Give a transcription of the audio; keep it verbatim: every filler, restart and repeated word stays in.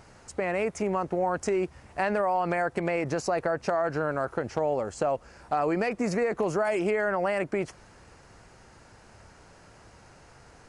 Span eighteen month warranty, and they're all American made, just like our charger and our controller. So uh, we make these vehicles right here in Atlantic Beach.